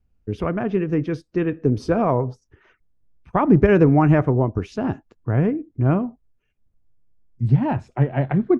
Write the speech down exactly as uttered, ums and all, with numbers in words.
So I imagine if they just did it themselves, probably better than one half of one percent, right? No? Yes, I, I, I would